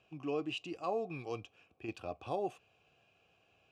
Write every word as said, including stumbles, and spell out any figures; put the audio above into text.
ungläubig die Augen, und Petra Pauw